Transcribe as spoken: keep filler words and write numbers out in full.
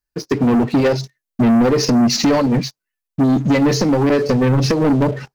tecnologías, menores emisiones, y, y en ese me voy a detener un segundo,